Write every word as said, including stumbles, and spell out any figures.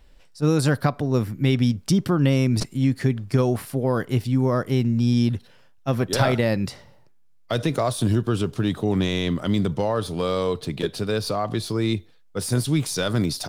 So those are a couple of maybe deeper names you could go for if you are in need of a yeah. tight end. I think Austin Hooper's a pretty cool name. I mean, the bar's low to get to this, obviously, but since week seven, he's